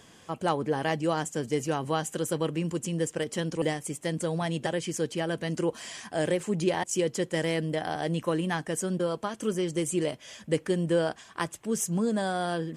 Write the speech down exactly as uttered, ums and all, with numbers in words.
Aplaud la radio astăzi de ziua voastră să vorbim puțin despre Centrul de Asistență Umanitară și Socială pentru Refugiați C T R. Nicolina, că sunt patruzeci de zile de când ați pus mână